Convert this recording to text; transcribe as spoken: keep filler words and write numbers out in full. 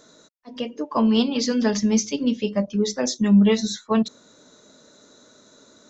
Aquest document és un dels més significatius dels nombrosos fons públics.